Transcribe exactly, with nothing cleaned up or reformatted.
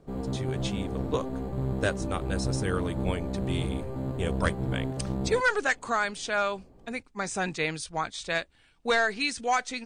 to achieve a look that's not necessarily going to be, you know, break the bank. Do you remember that crime show? I think my son James watched it, where he's watching